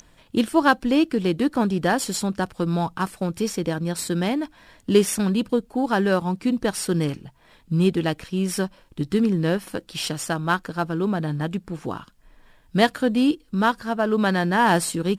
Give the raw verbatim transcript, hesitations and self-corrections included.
Il faut rappeler que les deux candidats se sont âprement affrontés ces dernières semaines, laissant libre cours à leur rancune personnelle, née de la crise de deux mille neuf qui chassa Marc Ravalomanana du pouvoir. Mercredi, Marc Ravalomanana a assuré